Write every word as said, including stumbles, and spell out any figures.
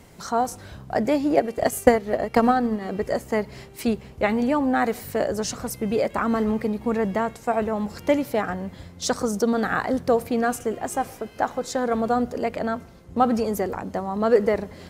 خاص وقد ايه هي بتاثر كمان بتاثر فيه. يعني اليوم نعرف اذا شخص ببيئه عمل ممكن يكون ردات فعله مختلفه عن شخص ضمن عائلته. في ناس للاسف بتاخذ شهر رمضان بتقول لك انا ما بدي انزل على الدوام، ما بقدر